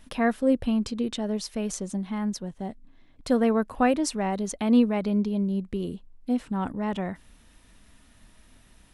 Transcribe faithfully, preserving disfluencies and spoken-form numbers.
carefully painted each other's faces and hands with it, till they were quite as red as any red Indian need be, if not redder.